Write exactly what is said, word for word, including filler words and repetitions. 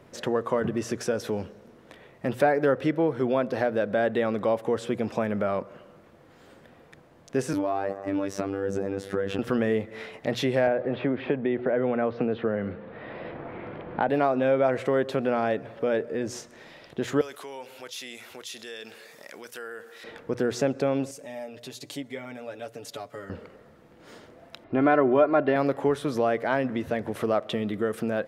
to work hard to be successful. In fact, there are people who want to have that bad day on the golf course we complain about. This is why Emily Sumner is an inspiration for me, and she had, and she should be for everyone else in this room. I did not know about her story till tonight, but it's just really cool what she what she did with her with her symptoms, and just to keep going and let nothing stop her. No matter what my day on the course was like, I need to be thankful for the opportunity to grow from that